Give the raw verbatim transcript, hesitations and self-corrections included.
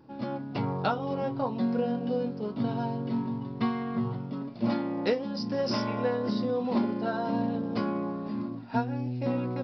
Ahora comprendo en total este silencio mortal. Ángel que